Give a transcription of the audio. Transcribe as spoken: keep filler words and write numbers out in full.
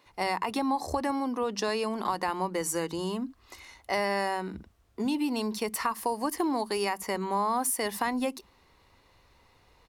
اگه ما خودمون رو جای اون آدما بذاریم میبینیم که تفاوت موقعیت ما صرفاً یک